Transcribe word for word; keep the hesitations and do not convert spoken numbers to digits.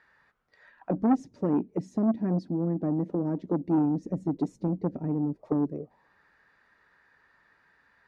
A breastplate is sometimes worn by mythological beings as a distinctive item of clothing.